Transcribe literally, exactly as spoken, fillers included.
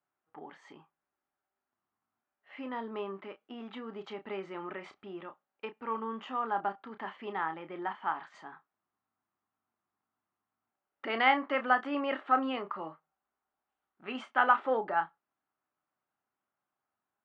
porsi. Finalmente il giudice prese un respiro e pronunciò la battuta finale della farsa. Tenente Vladimir Fomenko, vista la foga.